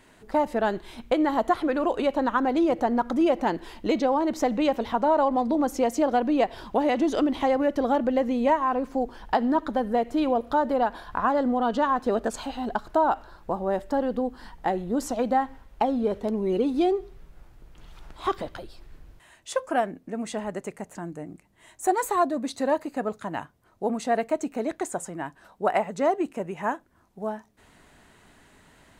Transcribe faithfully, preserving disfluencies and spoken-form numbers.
كافرا إنها تحمل رؤية عملية نقدية لجوانب سلبية في الحضارة والمنظومة السياسية الغربية، وهي جزء من حيوية الغرب الذي يعرف النقد الذاتي والقادر على المراجعة وتصحيح الأخطاء، وهو يفترض أن يسعد أي تنويري حقيقي. شكرا لمشاهدتك ترندنج. سنسعد باشتراكك بالقناة ومشاركتك لقصصنا وإعجابك بها و